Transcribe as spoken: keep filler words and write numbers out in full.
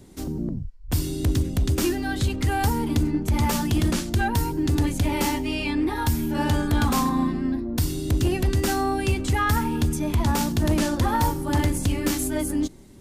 You know she couldn't tell you the burden was heavy enough alone. Even though you tried to help her, your love was useless and